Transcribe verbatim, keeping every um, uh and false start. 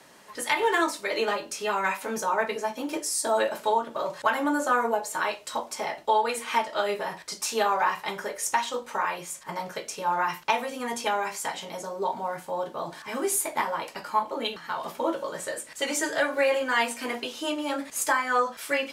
Does anyone else really like tiara from Zara? Because I think it's so affordable. When I'm on the Zara website, top tip, always head over to T R F and click special price and then click T R F. Everything in the T R F section is a lot more affordable. I always sit there like, I can't believe how affordable this is. So this is a really nice kind of bohemian style, free